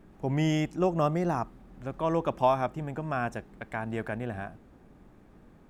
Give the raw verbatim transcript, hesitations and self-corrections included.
ผมมีโรคนอนไม่หลับแล้วก็โรคกระเพาะครับที่มันก็มาจากอาการเดียวกันนี่แหละฮะ